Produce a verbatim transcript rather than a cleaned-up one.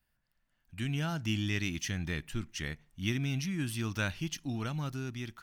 Dünya dilleri içinde Türkçe, yirminci yüzyılda hiç uğramadığı bir